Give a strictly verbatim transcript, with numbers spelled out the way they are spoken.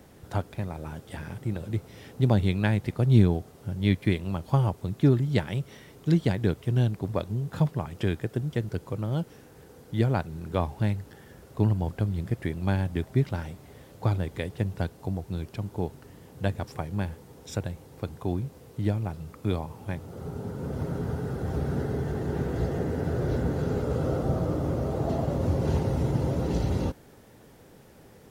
thật hay là là giả đi nữa đi. Nhưng mà hiện nay thì có nhiều nhiều chuyện mà khoa học vẫn chưa lý giải lý giải được, cho nên cũng vẫn không loại trừ cái tính chân thực của nó. Gió lạnh gò hoang cũng là một trong những cái chuyện ma được viết lại qua lời kể chân thật của một người trong cuộc đã gặp phải ma. Sau đây phần cuối Gió lạnh gò hoang.